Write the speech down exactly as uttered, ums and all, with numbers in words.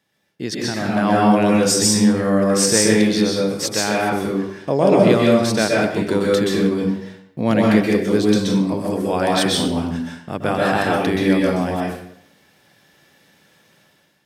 He's, He's kind of now one of the senior or like sages of the staff who a lot of young, young staff people go to and want to get the wisdom of the wise one about how to do young life.